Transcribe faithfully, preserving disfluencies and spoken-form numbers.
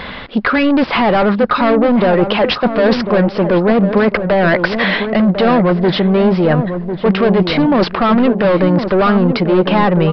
He craned his head out of the car window to catch the first glimpse of the red brick barracks and dome of the gymnasium, which were the two most prominent buildings belonging to the academy.